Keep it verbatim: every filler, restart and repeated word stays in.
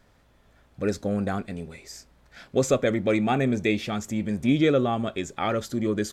but it's going down anyways. What's up, everybody? My name is Deshaun Stevens. D J Lalama is out of studio this